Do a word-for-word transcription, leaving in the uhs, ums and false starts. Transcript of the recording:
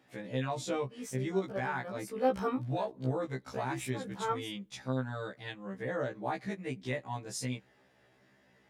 And, and also, if you look back, like, what were the clashes between Turner and Rivera, and why couldn't they get on the same